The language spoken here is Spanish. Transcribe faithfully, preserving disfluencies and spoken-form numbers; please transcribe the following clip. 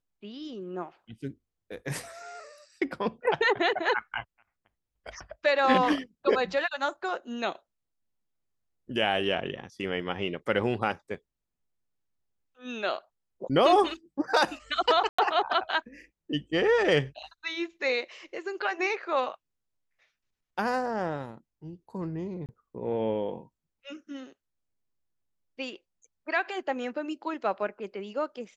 Sí, no. ¿Cómo? Pero como yo lo conozco, no. Ya, ya, ya, sí, me imagino, pero es un hámster. No. ¿No? No. ¿Y qué? ¿Viste? Es un conejo. Ah, un conejo. Ujú. Sí, creo que también fue mi culpa porque te digo que